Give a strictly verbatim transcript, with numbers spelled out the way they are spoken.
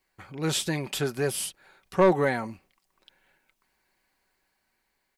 listening to this program.